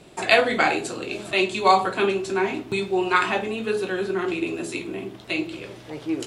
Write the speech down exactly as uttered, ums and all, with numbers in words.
Everybody to leave. Thank you all for coming tonight. We will not have any visitors in our meeting this evening. Thank you. Thank you.